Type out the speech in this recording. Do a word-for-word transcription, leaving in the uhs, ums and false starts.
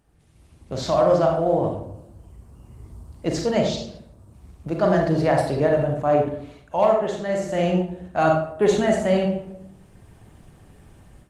Your sorrows are over. It's finished. Become enthusiastic, get up and fight. Or Krishna is saying, uh, Krishna is saying,